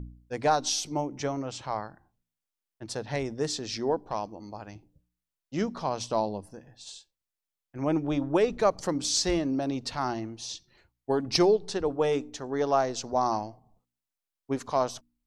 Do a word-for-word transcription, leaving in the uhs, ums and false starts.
that God smote Jonah's heart and said, hey, this is your problem, buddy. You caused all of this. And when we wake up from sin many times, we're jolted awake to realize, wow, we've caused